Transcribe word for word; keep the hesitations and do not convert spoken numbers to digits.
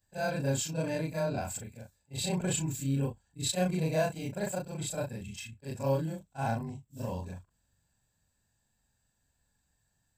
Aree dal Sud America all'Africa, e sempre sul filo di scambi legati ai tre fattori strategici: petrolio, armi, droga.